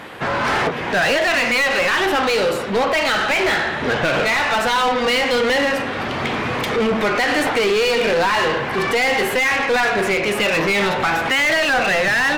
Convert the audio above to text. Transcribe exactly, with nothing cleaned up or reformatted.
Todavía te reciben regalos, amigos. No tengan pena. Que haya pasado un mes, dos meses. Lo importante es que llegue el regalo. Que ustedes desean, claro que sí, aquí se reciben los pasteles, los regalos.